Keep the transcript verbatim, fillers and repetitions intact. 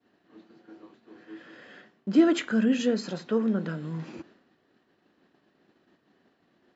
девочка рыжая с Ростова на Дону.